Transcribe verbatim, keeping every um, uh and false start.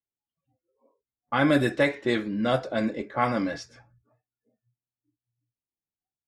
I'm a detective, not an economist.